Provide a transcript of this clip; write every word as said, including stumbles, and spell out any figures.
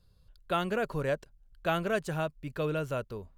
कांग्रा खोऱ्यात कांग्रा चहा पिकवला जातो.